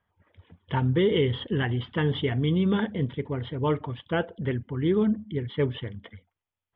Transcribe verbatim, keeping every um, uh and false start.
També és la distància mínima entre qualsevol costat del polígon i el seu centre.